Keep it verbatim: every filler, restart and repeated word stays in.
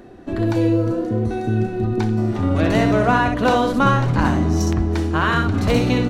Whenever I close my eyes, I'm taking